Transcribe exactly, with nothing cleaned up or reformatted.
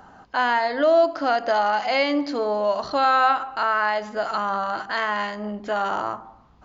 I looked into her eyes uh, and uh,